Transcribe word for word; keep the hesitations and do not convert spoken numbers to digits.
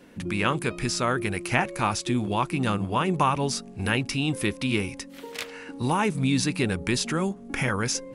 Bianca Pisarg in a cat costume walking on wine bottles, nineteen fifty-eight. Live music in a bistro, Paris,